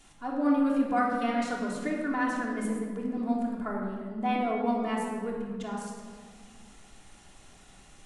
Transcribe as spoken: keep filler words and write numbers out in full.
I warn you, if you bark again, I shall go straight for Master and Missus and bring them home for the party, and then I won't mess and whip you just.